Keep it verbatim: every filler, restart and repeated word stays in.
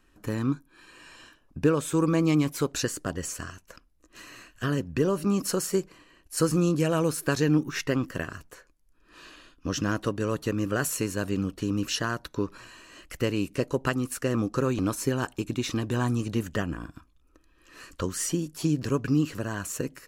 Tém bylo surmeně něco přes padesát. Ale bylo v ní cosi, co z ní dělalo stařenu už tenkrát. Možná to bylo těmi vlasy zavinutými v šátku, který ke kopanickému kroji nosila, i když nebyla nikdy vdaná. Tou sítí drobných vrásek,